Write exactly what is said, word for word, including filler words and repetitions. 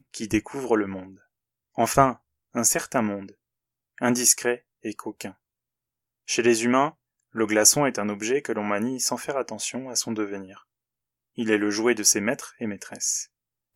qui découvre le monde. Enfin, un certain monde, indiscret et coquin. Chez les humains, le glaçon est un objet que l'on manie sans faire attention à son devenir. Il est le jouet de ses maîtres et maîtresses.